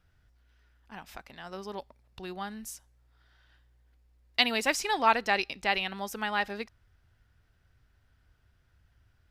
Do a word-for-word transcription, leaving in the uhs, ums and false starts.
I don't fucking know. Those little blue ones. Anyways, I've seen a lot of dead, dead animals in my life. I've